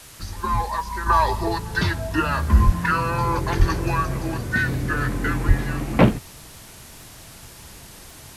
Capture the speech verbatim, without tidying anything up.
Asking out who did that. Girl, I'm the one who did that. Every